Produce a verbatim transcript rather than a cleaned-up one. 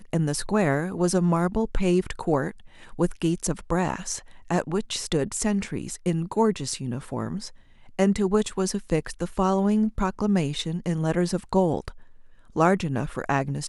in the square was a marble-paved court with gates of brass, at which stood sentries in gorgeous uniforms, and to which was affixed the following proclamation in letters of gold, large enough for Agnes